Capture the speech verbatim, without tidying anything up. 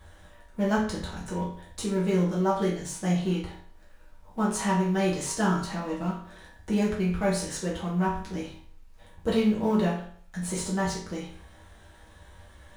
Reluctant, I thought, to reveal the loveliness they hid. Once having made a start, however, the opening process went on rapidly, but in order and systematically.